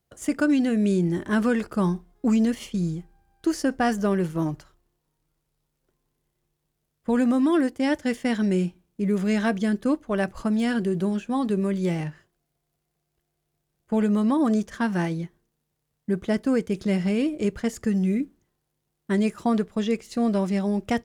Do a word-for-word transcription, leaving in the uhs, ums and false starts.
C'est comme une mine, un volcan ou une fille. Tout se passe dans le ventre. Pour le moment, le théâtre est fermé. Il ouvrira bientôt pour la première de Don Juan de Molière. Pour le moment, on y travaille. Le plateau est éclairé et presque nu. Un écran de projection d'environ quatre